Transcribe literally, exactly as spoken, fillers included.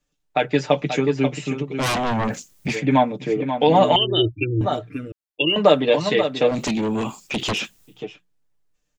Herkes hap içiyordu, duygusuzluk bir film anlatıyordu. Film ona, ona da, onun da biraz onun şey da çalıntı gibi bu fikir. fikir.